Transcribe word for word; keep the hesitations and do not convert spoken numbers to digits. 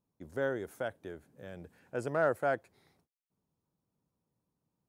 very effective. And as a matter of fact,